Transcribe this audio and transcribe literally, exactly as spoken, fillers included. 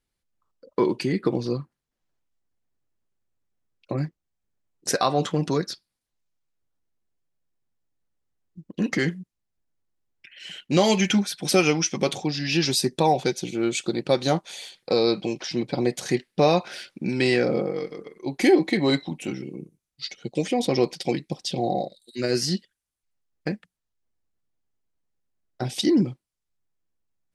Ok, comment ça? Ouais. C'est avant tout un poète? Ok. Non, du tout. C'est pour ça, j'avoue, je peux pas trop juger. Je sais pas, en fait. Je, je connais pas bien. Euh, donc, je me permettrai pas. Mais, euh, ok, ok. Bon, écoute, je, je te fais confiance, hein. J'aurais peut-être envie de partir en, en Asie. Ouais. Un film?